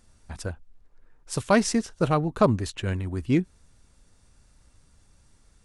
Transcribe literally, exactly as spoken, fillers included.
matter. Suffice it that I will come this journey with you.